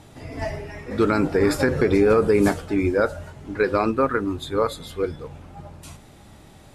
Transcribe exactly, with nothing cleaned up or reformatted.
Durante este período de inactividad, Redondo renunció a su sueldo.